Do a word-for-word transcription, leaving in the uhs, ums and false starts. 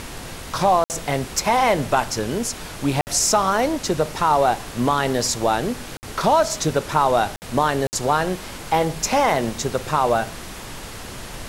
cos and tan buttons, we have sine to the power minus one, cos to the power minus one, and tan to the power